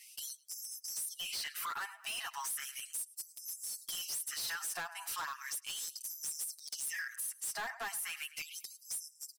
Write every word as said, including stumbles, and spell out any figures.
Station for unbeatable savings. Use the show-stopping flowers. Desserts. Start by saving